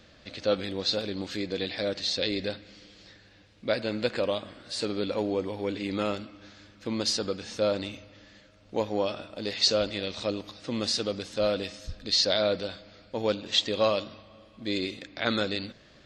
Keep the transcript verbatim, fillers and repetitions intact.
في كتابه الوسائل المفيدة للحياة السعيدة، بعد أن ذكر السبب الأول وهو الإيمان، ثم السبب الثاني وهو الإحسان إلى الخلق، ثم السبب الثالث للسعادة وهو الاشتغال بعمل